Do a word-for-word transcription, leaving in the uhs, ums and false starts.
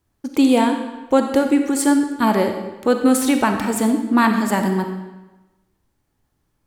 तृतीया पद्म विभूषण आरो पद्मश्री बान्थाजों मान होजादोंमोन।